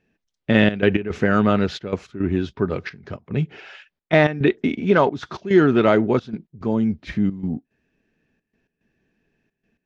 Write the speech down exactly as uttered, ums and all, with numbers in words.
And I did a fair amount of stuff through his production company. And, you know, it was clear that I wasn't going to